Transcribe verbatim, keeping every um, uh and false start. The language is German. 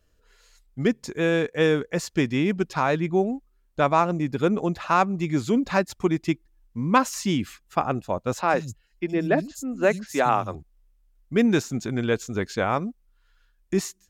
mit äh, äh, S P D-Beteiligung, da waren die drin und haben die Gesundheitspolitik massiv verantwortet. Das heißt, in den letzten sechs Jahren, mindestens in den letzten sechs Jahren, ist